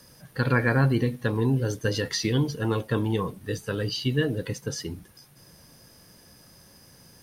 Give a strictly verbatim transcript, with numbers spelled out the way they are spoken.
Carregarà directament les dejeccions en el camió des de l'eixida d'aquestes cintes.